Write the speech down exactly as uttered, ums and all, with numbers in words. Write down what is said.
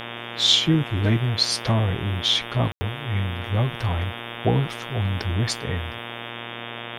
She would later star in "Chicago" and "Ragtime", both on the West End.